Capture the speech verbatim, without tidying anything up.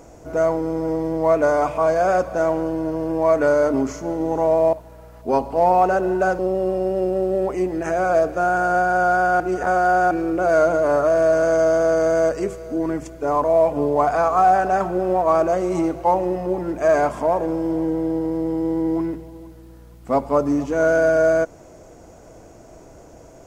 ولا حياة ولا نشورا وقال الذين إن هذا إلا إفك افتراه وأعانه عليه قوم آخرون فقد جاء